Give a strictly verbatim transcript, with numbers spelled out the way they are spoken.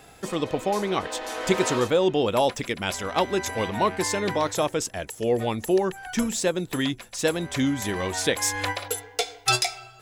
For the performing arts. Tickets are available at all Ticketmaster outlets or the Marcus Center box office at four one four, two seven three, seven two zero six.